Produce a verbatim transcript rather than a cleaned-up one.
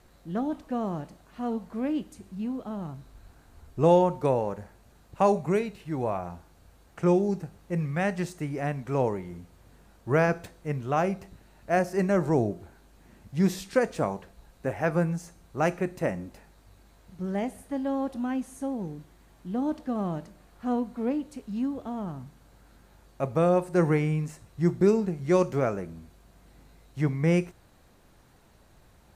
Lord God, how great you are. Lord God, how great you are, clothed in majesty and glory, wrapped in light as in a robe. You stretch out the heavens like a tent. Bless the Lord, my soul. Lord God, how great you are. Above the rains you build your dwelling. You make